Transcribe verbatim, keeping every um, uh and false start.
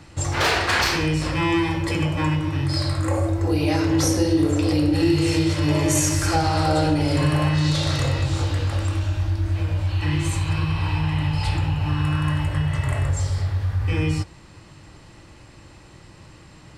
Is non-active. We absolutely need this carnage. Is non-active.